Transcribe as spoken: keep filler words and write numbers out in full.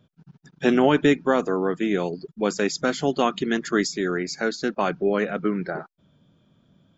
Pinoy Big Brother Revealed was a special documentary series hosted by Boy Abunda.